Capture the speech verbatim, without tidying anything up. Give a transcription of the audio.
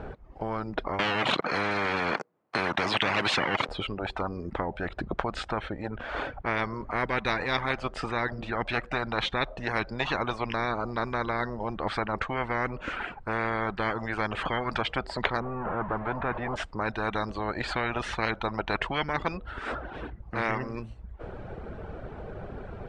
Und auch, äh, also da habe ich ja auch zwischendurch dann ein paar Objekte geputzt da für ihn. Ähm, aber da er halt sozusagen die Objekte in der Stadt, die halt nicht alle so nah aneinander lagen und auf seiner Tour waren, äh, da irgendwie seine Frau unterstützen kann äh, beim Winterdienst, meint er dann so, ich soll das halt dann mit der Tour machen. Mhm. Ähm,